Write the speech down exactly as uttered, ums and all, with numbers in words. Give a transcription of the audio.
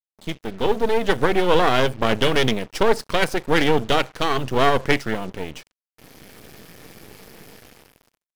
Keep the golden age of radio alive by donating at choice classic radio dot com to our Patreon page.